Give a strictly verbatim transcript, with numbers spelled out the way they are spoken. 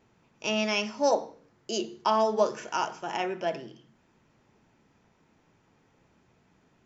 and I hope it all works out for everybody